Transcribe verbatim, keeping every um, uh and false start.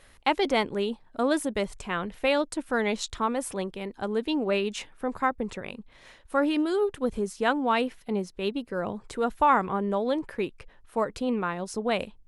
Evidently, Elizabethtown failed to furnish Thomas Lincoln a living wage from carpentering, for he moved with his young wife and his baby girl to a farm on Nolan Creek, fourteen miles away.